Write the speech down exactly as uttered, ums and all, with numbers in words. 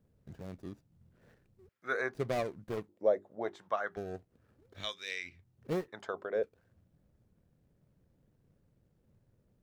in trances. It's about, the, like, which Bible, how they it, interpret it.